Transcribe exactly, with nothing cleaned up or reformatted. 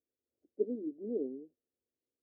spridning